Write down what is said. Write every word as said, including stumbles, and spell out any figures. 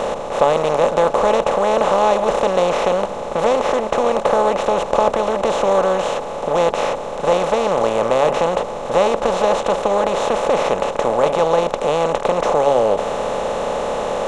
Finding that their credit ran high with the nation, ventured to encourage those popular disorders, which, they vainly imagined, they possessed authority sufficient to regulate and control.